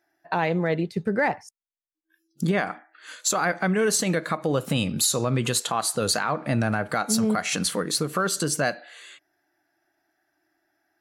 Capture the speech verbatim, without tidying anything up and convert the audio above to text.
I am ready to progress. Yeah. So I, I'm noticing a couple of themes. So let me just toss those out, and then I've got some mm-hmm. questions for you. So the first is that